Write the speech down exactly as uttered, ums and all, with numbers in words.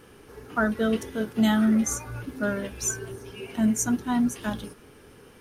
are built of nouns, verbs, and sometimes adjectives.